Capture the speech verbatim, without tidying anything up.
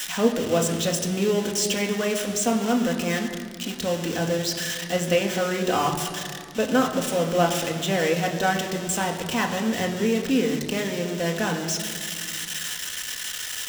"Hope it wasn't just a mule that strayed away from some lumber camp," she told the others as they hurried off, but not before Bluff and Jerry had darted inside the cabin and reappeared carrying their guns.